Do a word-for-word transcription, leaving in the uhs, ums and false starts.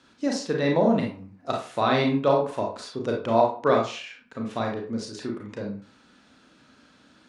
Yesterday morning, a fine dog fox with a dark brush, confided Missus Hoopington.